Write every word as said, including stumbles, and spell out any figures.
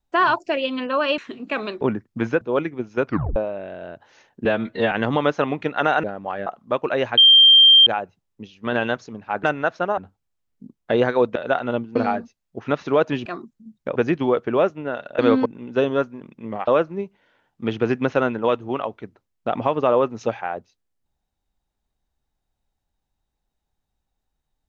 بحسها اكتر يعني اللي هو ايه نكمل. قولي بالذات، اقول لك بالذات آه، لم يعني هما مثلا ممكن انا انا معينه باكل اي حاجه عادي، مش مانع نفسي من حاجه، انا نفسي انا أنا. اي حاجه قدام لا انا بالنسبه لي امم عادي، وفي نفس الوقت مش كمل. بزيد في الوزن زي ما امم بكون- زي ما وزن مع وزني، مش بزيد مثلا اللي هو دهون او كده، لا محافظ على وزن صحي عادي.